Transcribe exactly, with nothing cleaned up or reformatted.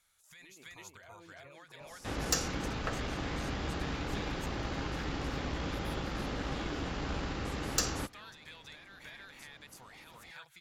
Finish, finish the program. More than more than. Start building better habits for healthy, healthy.